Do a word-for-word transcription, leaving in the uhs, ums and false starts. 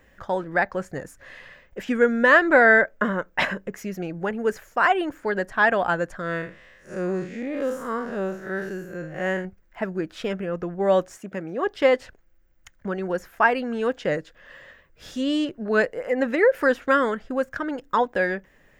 called recklessness. If you remember, uh, excuse me, when he was fighting for the title at the time, and heavyweight champion of the world, Stipe Miocic, when he was fighting Miocic, he was, in the very first round, he was coming out there